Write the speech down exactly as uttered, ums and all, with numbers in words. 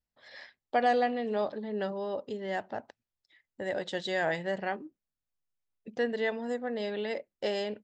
Para la Leno- Lenovo IdeaPad de ocho gigabytes de RAM, tendríamos disponible en